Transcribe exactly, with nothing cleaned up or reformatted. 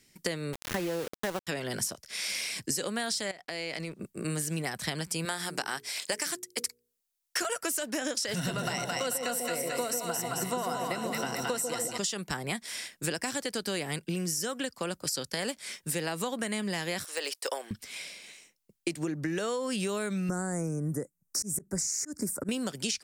אתם חבר'ה חייבים לנסות. זה אומר שאני מזמינה אתכם לטעימה הבאה, לקחת את כל הכוסות בערך שיש לכם בבית, כוס קפה, כוס מים, גבוהה, נמוכה, כוס יין, כוס שמפניה, ולקחת את אותו יין, למזוג לכל הכוסות האלה, ולעבור ביניהם להריח ולטעום. It will blow your mind. כי זה פשוט לפעמים מרגיש